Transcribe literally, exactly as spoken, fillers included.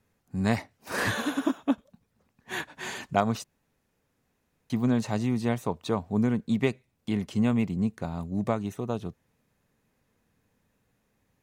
네. 남으시 기분을 좌지우지할 수 없죠. 오늘은 이백 일 기념일이니까 우박이 쏟아졌